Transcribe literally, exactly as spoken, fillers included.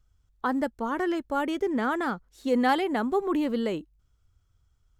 அந்தப் பாடலைப் பாடியது நானா? என்னாலே நம்ப முடியவில்லை.